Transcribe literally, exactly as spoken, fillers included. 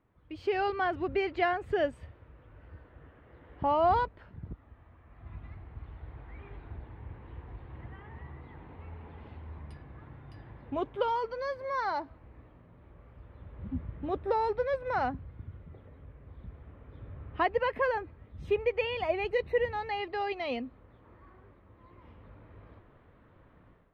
Bir şey olmaz, bu bir cansız. Hop. Mutlu oldunuz mu? Mutlu oldunuz mu? Hadi bakalım. Şimdi değil, eve götürün onu, evde oynayın.